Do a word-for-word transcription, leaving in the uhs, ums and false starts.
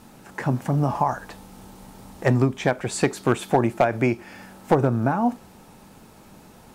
come from the heart. And Luke chapter six, verse forty-five b, for the mouth